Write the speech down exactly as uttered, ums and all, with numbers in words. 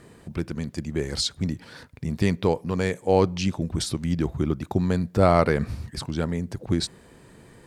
completamente diverse. Quindi l'intento non è oggi con questo video quello di commentare esclusivamente questo